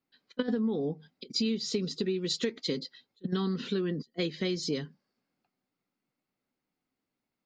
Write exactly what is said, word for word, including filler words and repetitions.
Furthermore, its use seems to be restricted to non-fluent aphasia.